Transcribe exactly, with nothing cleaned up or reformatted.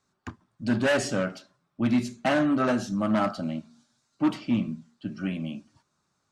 The desert, with its endless monotony, put him to dreaming.